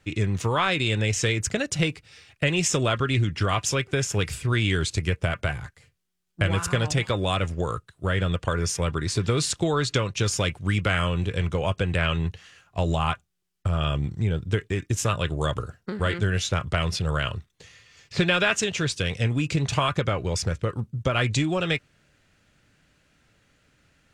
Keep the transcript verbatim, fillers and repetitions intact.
in Variety, and they say it's going to take any celebrity who drops like this like three years to get that back. And wow. It's going to take a lot of work, right, on the part of the celebrity. So those scores don't just like rebound and go up and down a lot. Um, you know, it, it's not like rubber, mm-hmm. right? They're just not bouncing around. So now that's interesting. And we can talk about Will Smith, but but I do want to make